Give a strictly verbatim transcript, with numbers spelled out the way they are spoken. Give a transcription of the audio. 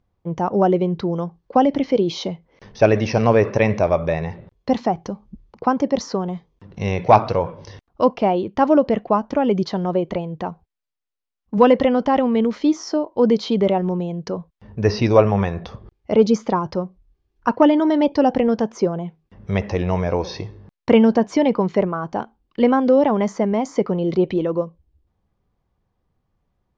o alle ventuno? Quale preferisce? Se alle diciannove e trenta va bene. Perfetto. Quante persone? Eh, quattro. Ok, tavolo per quattro alle diciannove e trenta. Vuole prenotare un menù fisso o decidere al momento? Decido al momento. Registrato. A quale nome metto la prenotazione? Metta il nome Rossi. Prenotazione confermata. Le mando ora un esse emme esse con il riepilogo.